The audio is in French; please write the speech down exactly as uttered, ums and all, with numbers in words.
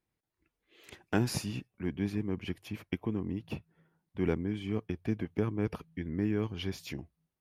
Ainsi, le deuxième objectif économique de la mesure était de permettre une meilleure gestion.